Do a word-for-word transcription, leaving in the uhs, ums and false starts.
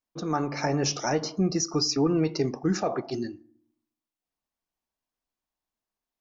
Sollte man keine streitigen Diskussionen mit dem Prüfer beginnen.